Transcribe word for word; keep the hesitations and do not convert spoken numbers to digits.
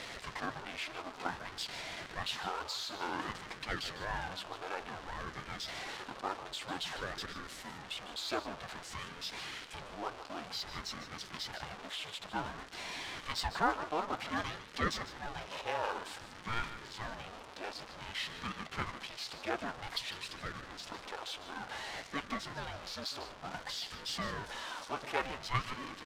for combination of apartments. Restaurants uh, have the potential as well that I know about because apartments, restaurants, you know, several different things in one place. It's a, it's a, it's a mixed-use development. And so currently Baltimore County doesn't really have the zoning designation that kind of piece together mixed-use developments like Castle. That doesn't really exist on the books. So what the county executive